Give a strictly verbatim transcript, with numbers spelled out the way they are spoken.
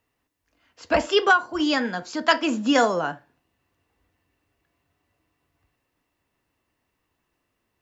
Спасибо, охуенно, все так и сделала.